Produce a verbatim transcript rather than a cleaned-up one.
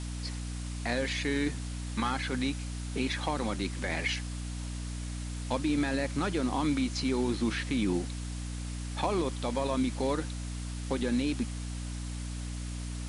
Első, második és harmadik vers. Abimelek nagyon ambiciózus fiú. Hallotta valamikor, hogy a nép